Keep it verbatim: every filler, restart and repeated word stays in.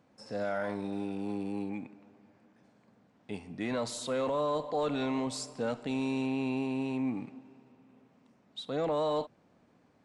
نستعين اهدنا الصراط المستقيم صراط